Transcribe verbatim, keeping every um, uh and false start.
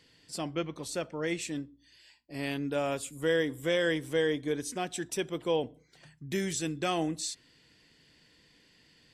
It's on biblical separation, and uh, it's very, very, very good. It's not your typical do's and don'ts.